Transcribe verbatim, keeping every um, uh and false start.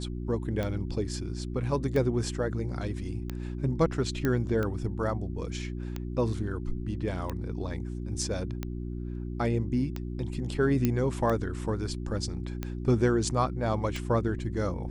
broken down in places, but held together with straggling ivy, and buttressed here and there with a bramble bush, Elzevir put me down at length, and said, I am beat, and can carry thee no farther for this present, though there is not now much farther to go.